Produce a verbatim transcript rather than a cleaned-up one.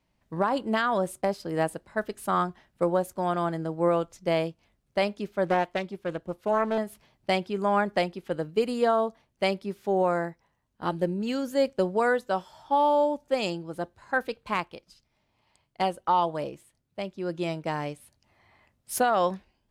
Right now, especially, that's a perfect song for what's going on in the world today. Thank you for that. Thank you for the performance. Thank you, Lauren. Thank you for the video. Thank you for um, the music, the words. The whole thing was a perfect package, as always. Thank you again, guys. So